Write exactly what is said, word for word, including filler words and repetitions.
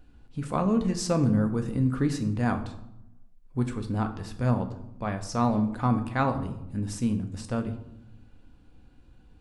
He followed his summoner with increasing doubt, which was not dispelled by a solemn comicality in the scene of the study.